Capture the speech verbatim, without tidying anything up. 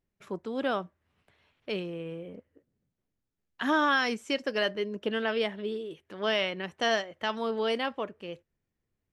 futuro. Eh, Ay, es cierto que, la ten- que no la habías visto. Bueno, está, está muy buena porque